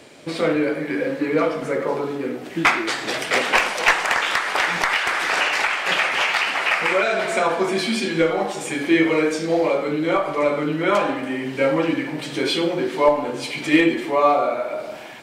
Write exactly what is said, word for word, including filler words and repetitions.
Sur L D V R qui nous a coordonné également. Donc voilà, donc c'est un processus évidemment qui s'est fait relativement dans la bonne humeur. Dans la bonne humeur, il y a eu des, évidemment il y a eu des complications, des fois on a discuté, des fois... Euh,